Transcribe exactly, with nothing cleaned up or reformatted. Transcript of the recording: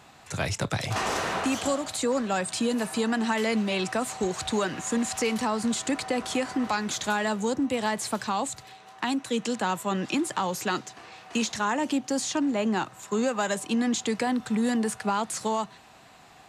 reicht dabei. Die Produktion läuft hier in der Firmenhalle in Melk auf Hochtouren. fünfzehntausend Stück der Kirchenbankstrahler wurden bereits verkauft, ein Drittel davon ins Ausland. Die Strahler gibt es schon länger. Früher war das Innenstück ein glühendes Quarzrohr.